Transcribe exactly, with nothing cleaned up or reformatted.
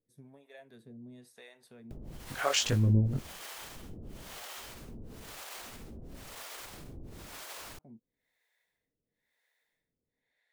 Es muy grande, o sea, es muy extenso. Hay mu-